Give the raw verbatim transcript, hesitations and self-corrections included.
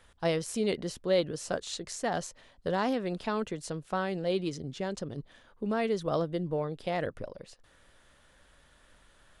I have seen it displayed with such success that I have encountered some fine ladies and gentlemen who might as well have been born caterpillars.